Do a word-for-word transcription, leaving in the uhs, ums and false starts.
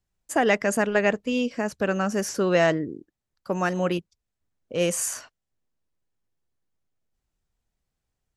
Sale a cazar lagartijas, pero no se sube al, como al murito. Eso.